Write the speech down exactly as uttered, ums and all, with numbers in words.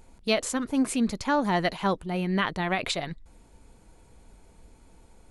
Yet something seemed to tell her that help lay in that direction.